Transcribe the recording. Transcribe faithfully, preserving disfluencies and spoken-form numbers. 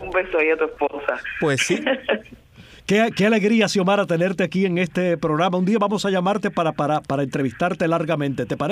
Un beso ahí a tu esposa. Pues sí. Qué, qué alegría, Xiomara, tenerte aquí en este programa. Un día vamos a llamarte para, para, para entrevistarte largamente. ¿Te parece?